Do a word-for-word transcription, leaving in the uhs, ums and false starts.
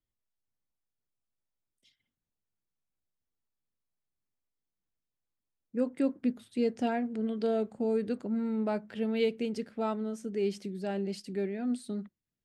Yok yok, bir kutu yeter. Bunu da koyduk. Hmm, bak kremayı ekleyince kıvamı nasıl değişti, güzelleşti, görüyor musun?